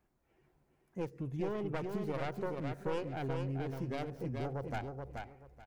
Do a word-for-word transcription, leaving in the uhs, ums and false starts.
Estudió el bachillerato y fue a la universidad en Bogotá.